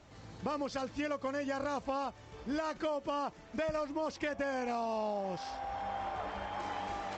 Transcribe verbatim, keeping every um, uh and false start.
Vamos al cielo con ella, Rafa, la Copa de los Mosqueteros.